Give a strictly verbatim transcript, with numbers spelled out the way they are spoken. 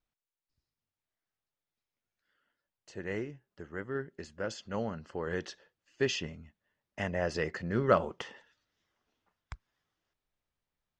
Today the river is best known for its fishing and as a canoe route.